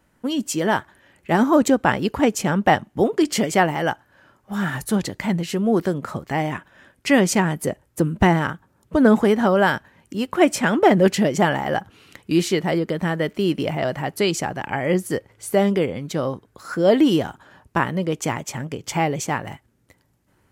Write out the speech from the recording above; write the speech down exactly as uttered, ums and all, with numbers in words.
容易极了，然后就把一块墙板嘣给扯下来了。哇，作者看的是目瞪口呆啊，这下子怎么办啊？不能回头了，一块墙板都扯下来了。于是他就跟他的弟弟还有他最小的儿子三个人就合力啊，把那个假墙给拆了下来。